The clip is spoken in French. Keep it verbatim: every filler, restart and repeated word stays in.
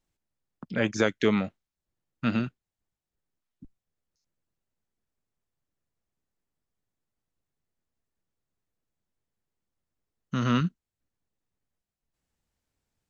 Exactement. Mhm. Mhm.